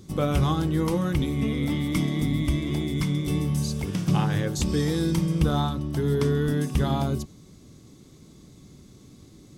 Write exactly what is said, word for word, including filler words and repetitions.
but on your knees. I have spin doctored God's